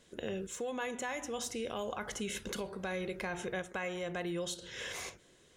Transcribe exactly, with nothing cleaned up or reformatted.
uh, voor mijn tijd was hij al actief betrokken bij de, K V, uh, bij, uh, bij de Jost.